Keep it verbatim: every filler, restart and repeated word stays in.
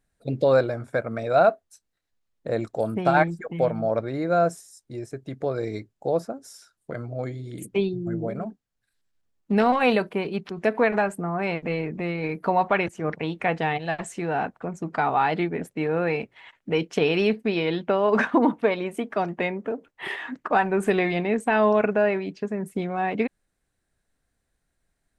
Punto de la enfermedad, el Sí, contagio por sí, mordidas y ese tipo de cosas fue muy, muy sí. bueno. No, y lo que, y tú te acuerdas, ¿no? De, de, de cómo apareció Rick allá en la ciudad con su caballo y vestido de, de sheriff y él todo como feliz y contento cuando se le viene esa horda de bichos encima. Yo